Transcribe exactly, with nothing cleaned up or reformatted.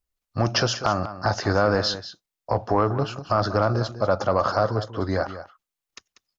Muchos van a ciudades o pueblos más grandes para trabajar o estudiar.